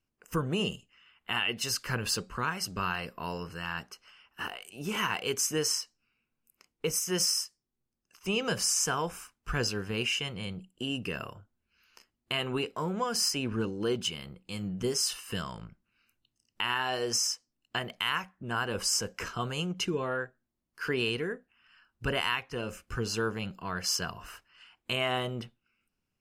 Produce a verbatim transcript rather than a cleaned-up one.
for me, uh, just kind of surprised by all of that. Uh, yeah, it's this, it's this theme of self-preservation and ego. And we almost see religion in this film as an act not of succumbing to our creator, but an act of preserving ourself. And